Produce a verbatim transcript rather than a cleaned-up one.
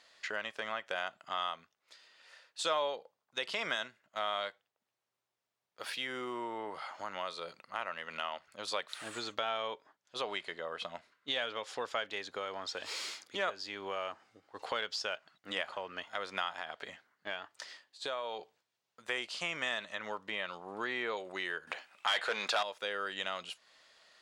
or anything like that. Um, so they came in, uh, a few, when was it? I don't even know. It was like, it was about, it was a week ago or so. Yeah, it was about four or five days ago, I want to say. Because yep. you uh, were quite upset when yeah, you called me. I was not happy. Yeah. So they came in and were being real weird. I couldn't tell if they were, you know, just